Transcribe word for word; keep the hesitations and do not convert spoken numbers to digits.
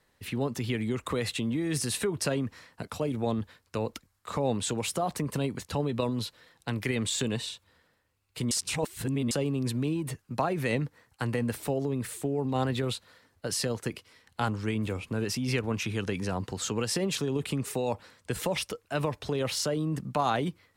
if you want to hear your question used, is full-time at Clyde one dot com. So we're starting tonight with Tommy Burns and Graham Souness. Can you start the main signings made by them and then the following four managers at Celtic and Rangers? Now it's easier once you hear the example. So we're essentially looking for the first ever player signed by